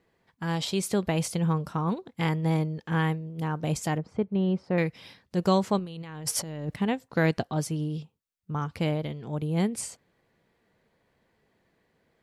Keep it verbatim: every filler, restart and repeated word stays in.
Uh, she's still based in Hong Kong, and then I'm now based out of Sydney. So the goal for me now is to kind of grow the Aussie market and audience.